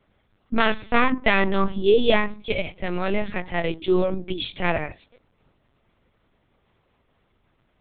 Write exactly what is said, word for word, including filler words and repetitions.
مقصد در ناحیه‌ای است که احتمال خطر جرم بیشتر است.